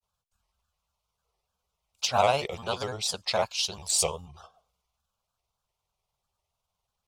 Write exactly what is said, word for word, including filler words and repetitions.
Try another subtraction sum.